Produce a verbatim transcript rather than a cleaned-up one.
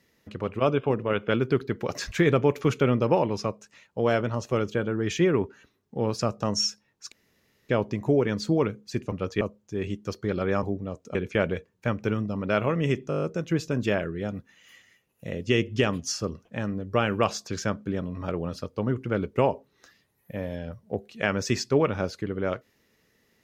På att Rutherford varit väldigt duktig på att trada bort första runda val och, satt, och även hans företrädare Ray Shero och satt hans scouting-core i en svår situation att eh, hitta spelare i ambition att är det fjärde, femte rundan. Men där har de ju hittat en Tristan Jarry, en eh, Jake Gensel, en Brian Rust till exempel genom de här åren, så att de har gjort det väldigt bra. Eh, och även sista året här skulle jag vilja